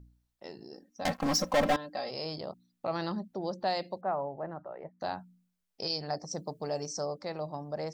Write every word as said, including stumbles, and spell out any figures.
el- ¿sabes cómo se cortan el cabello? Por lo menos estuvo esta época, o bueno, todavía está, en la que se popularizó que los hombres